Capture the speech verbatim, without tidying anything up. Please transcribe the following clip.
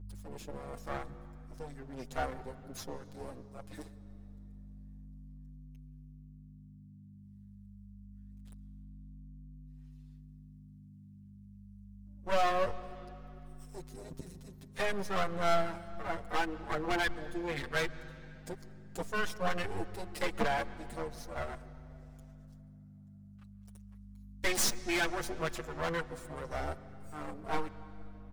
to finish it off. I thought you were really tired of it and sore at the end, but well, it, it, it depends on, uh, on on when I've been doing it, right? The, the first one, it, it did take that because uh, basically I wasn't much of a runner before that. Um, I would